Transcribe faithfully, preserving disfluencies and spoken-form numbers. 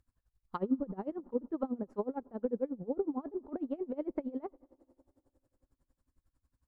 ஐம்பதாயிரம் கொடுத்து வாங்கின சோலார் தகடுகள் ஒரு மாதம் கூட ஏன் வேலை செய்யல?